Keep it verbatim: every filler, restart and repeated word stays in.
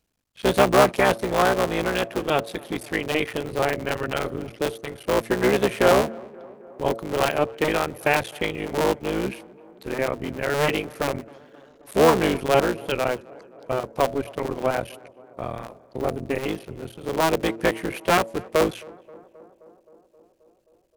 Since I'm broadcasting live on the internet to about sixty-three nations, I never know who's listening. So if you're new to the show, welcome to my update on fast-changing world news. Today I'll be narrating from four newsletters that I've uh, published over the last uh, eleven days. And this is a lot of big picture stuff with both